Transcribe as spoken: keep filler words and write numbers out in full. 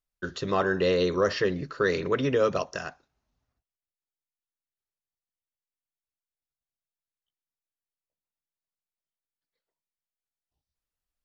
to modern day Russia and Ukraine. What do you know about that?